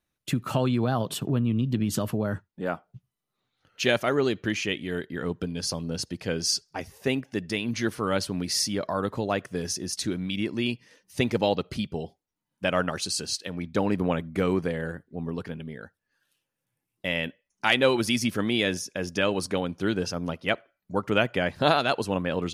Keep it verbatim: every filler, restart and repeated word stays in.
to call you out when you need to be self-aware. Yeah. Jeff, I really appreciate your your openness on this, because I think the danger for us when we see an article like this is to immediately think of all the people that are narcissists, and we don't even want to go there when we're looking in the mirror. And I know it was easy for me as as Dell was going through this. I'm like, yep, worked with that guy. That was one of my elders